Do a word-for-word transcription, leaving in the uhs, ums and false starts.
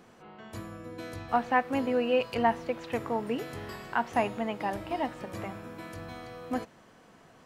और साथ में दी हुई ये इलास्टिक स्ट्रिप को भी आप साइड में निकाल के रख सकते हैं।